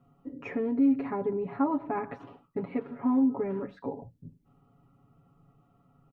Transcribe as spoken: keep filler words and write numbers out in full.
Trinity Academy Halifax and Hipperholm Grammar School.